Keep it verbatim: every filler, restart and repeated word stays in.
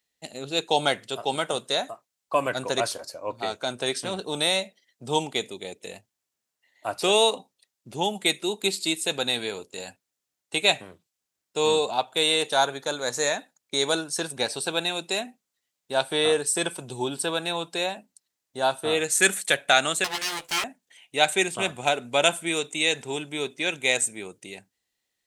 उसे कोमेट, जो कोमेट होते हैं कोमेट अंतरिक्ष, अच्छा, अच्छा, ओके, अंतरिक्ष में, उन्हें धूमकेतु कहते हैं। अच्छा। तो धूमकेतु किस चीज से बने हुए होते हैं, ठीक है? तो आपके ये चार विकल्प ऐसे हैं, केवल सिर्फ गैसों से बने होते हैं, या फिर हाँ। सिर्फ धूल से बने होते हैं, या फिर हाँ। सिर्फ चट्टानों से बने होते हैं, या फिर इसमें हाँ। बर्फ भी होती है, धूल भी होती है और गैस भी होती है।